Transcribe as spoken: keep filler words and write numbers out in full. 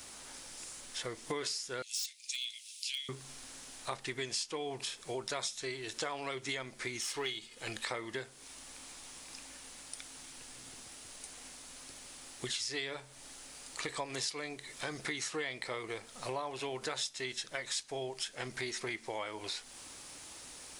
So of course, uh, after you've installed Audacity, is download the M P three encoder, which is here. Click on this link. M P three encoder allows Audacity to export M P three files.